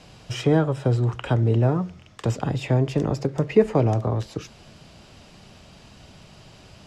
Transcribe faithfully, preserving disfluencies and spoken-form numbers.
Schere versucht Camilla, das Eichhörnchen aus der Papiervorlage auszuschneiden.